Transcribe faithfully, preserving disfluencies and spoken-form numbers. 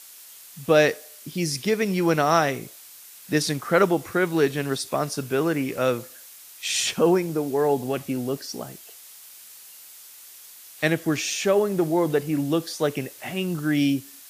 but he's given you and I this incredible privilege and responsibility of showing the world what he looks like. And if we're showing the world that he looks like an angry,